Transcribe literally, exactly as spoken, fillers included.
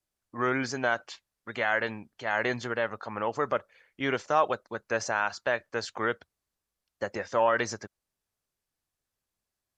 rules in that regarding Guardians or whatever coming over. But you'd have thought with with this aspect, this group, that the authorities at the